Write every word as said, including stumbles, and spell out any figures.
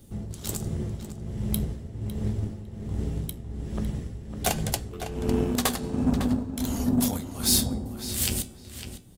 Pointless.